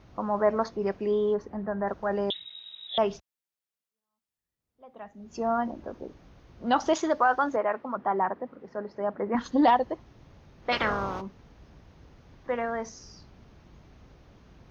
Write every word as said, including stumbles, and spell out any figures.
como ver los videoclips, entender cuál es la historia, la transmisión. Entonces, no sé si se puede considerar como tal arte, porque solo estoy apreciando el arte, pero, pero es